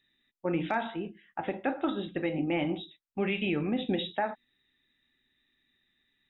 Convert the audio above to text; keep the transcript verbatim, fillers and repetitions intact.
Bonifaci, afectat pels esdeveniments, moriria un mes més tard.